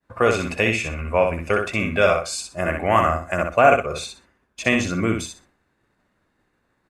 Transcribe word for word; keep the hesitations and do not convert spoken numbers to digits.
A presentation involving thirteen ducks, an iguana, and a platypus changed the mood.